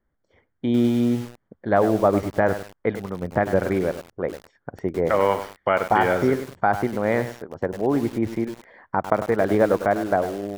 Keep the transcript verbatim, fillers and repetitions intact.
Y la U va a visitar el Monumental de River Plate. Así que Oh, partidas. fácil, fácil no es, va a ser muy difícil. Aparte de la liga local, la U